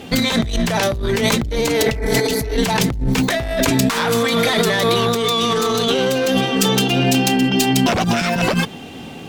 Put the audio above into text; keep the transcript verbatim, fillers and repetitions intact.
Africa,